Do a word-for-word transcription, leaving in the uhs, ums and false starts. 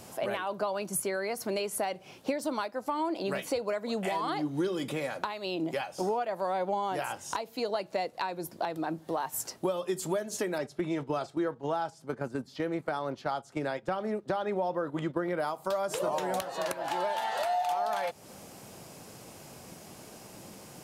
and right. now going to Sirius when they said, here's a microphone and you right. can say whatever you want. And you really can. I mean, yes. whatever I want. Yes. I feel like that I was, I'm, I'm blessed. Well, it's Wednesday night. Speaking of blessed, we are blessed because it's Jimmy Fallon Shotsky night. Donnie, Donnie Wahlberg, will you bring it out for us? The oh. three of us are going to do it. All right.